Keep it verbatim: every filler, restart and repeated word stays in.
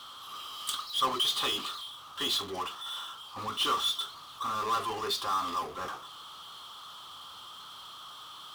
So we'll just take a piece of wood and we're just going to level this down a little bit.